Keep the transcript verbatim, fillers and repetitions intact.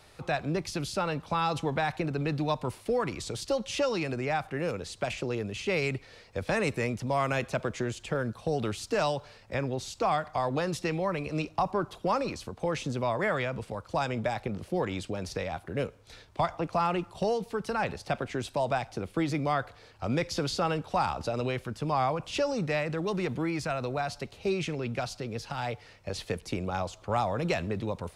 With that mix of sun and clouds, we're back into the mid to upper forties, so still chilly into the afternoon, especially in the shade. If anything, tomorrow night temperatures turn colder still, and we'll start our Wednesday morning in the upper twenties for portions of our area before climbing back into the forties Wednesday afternoon. Partly cloudy, cold for tonight as temperatures fall back to the freezing mark. A mix of sun and clouds on the way for tomorrow. A chilly day. There will be a breeze out of the west, occasionally gusting as high as fifteen miles per hour. And again, mid to upper